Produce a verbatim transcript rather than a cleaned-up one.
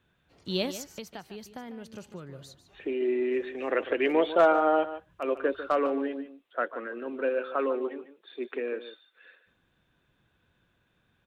Y es esta fiesta en nuestros pueblos. Si, si nos referimos a, a lo que es Halloween, o sea, con el nombre de Halloween, sí que es